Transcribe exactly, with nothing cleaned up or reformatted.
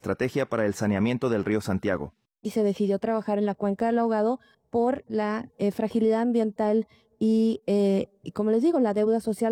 estrategia para el saneamiento del río Santiago. Y se decidió trabajar en la cuenca del Ahogado por la eh, fragilidad ambiental y, eh, y, como les digo, la deuda social